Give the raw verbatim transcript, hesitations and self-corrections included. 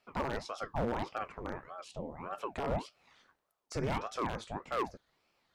The police are always out to move that story. That goes to the other two districts.